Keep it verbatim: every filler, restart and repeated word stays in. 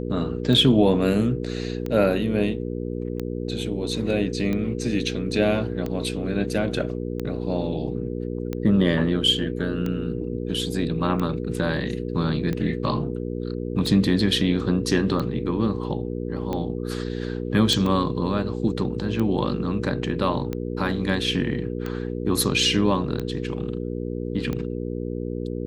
嗯，但是我们，呃，因为就是我现在已经自己成家，然后成为了家长，然后今年又是跟就是自己的妈妈不在同样一个地方，母亲节就是一个很简短的一个问候，然后没有什么额外的互动，但是我能感觉到她应该是有所失望的这种一种